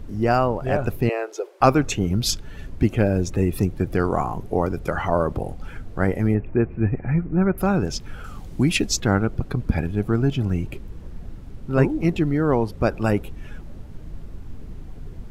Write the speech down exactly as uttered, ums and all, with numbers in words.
yell yeah. at the fans of other teams because they think that they're wrong or that they're horrible, right? I mean, it's, it's, I've never thought of this. We should start up a competitive religion league. Like Ooh. intramurals, but like